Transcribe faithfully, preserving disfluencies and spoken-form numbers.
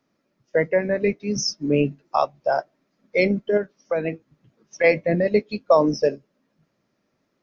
Fraternities make up the Interfraternity Council.